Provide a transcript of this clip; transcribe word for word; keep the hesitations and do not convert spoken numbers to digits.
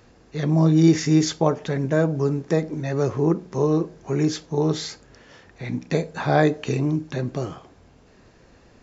M O E Sea Sports Centre, Boon Teck Neighbourhood Police Post and Teck Hai Keng Temple.